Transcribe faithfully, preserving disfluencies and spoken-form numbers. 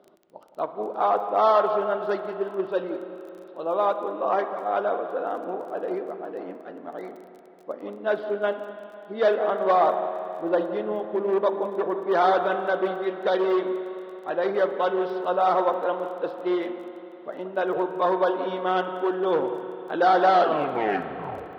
واختفوا آثار سنن سيد المرسلين صلوات الله تعالى وسلامه عليه وعليهم أجمعين. فإن السنن هي الأنوار، وزينوا قلوبكم بحب هذا النبي الكريم عليه أفضل الصلاة وأكرم التسليم. فإن الحب هو الإيمان كله. ألا لا